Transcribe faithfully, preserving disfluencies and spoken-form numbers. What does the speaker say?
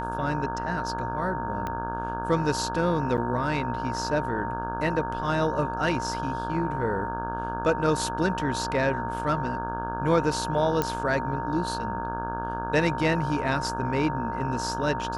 find the task a hard one. From the stone the rind he severed, and a pile of ice he hewed her, but no splinters scattered from it, nor the smallest fragment loosened. Then again he asked the maiden in the sledge to